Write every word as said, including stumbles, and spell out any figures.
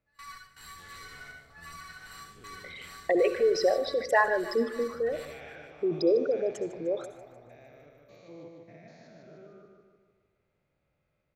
En ik wil zelfs nog daaraan toevoegen, hoe donker het ook wordt,